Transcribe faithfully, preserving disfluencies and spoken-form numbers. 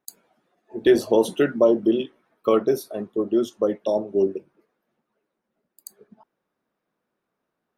It is hosted by Bill Kurtis and produced by Tom Golden.